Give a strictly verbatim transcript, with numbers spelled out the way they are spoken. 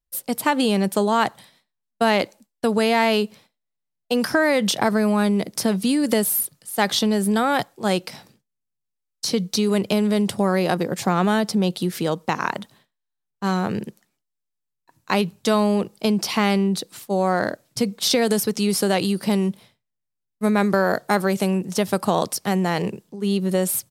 it's heavy and it's a lot. But the way I encourage everyone to view this section is not like to do an inventory of your trauma to make you feel bad. Um, I don't intend for to share this with you so that you can remember everything difficult and then leave this